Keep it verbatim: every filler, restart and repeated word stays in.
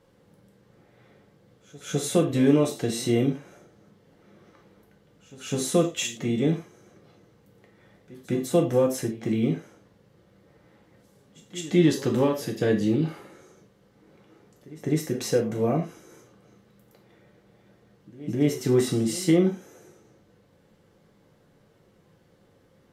шестьсот девяносто семь, шестьсот четыре, пятьсот двадцать три, четыреста двадцать один, триста пятьдесят два, двести восемьдесят семь,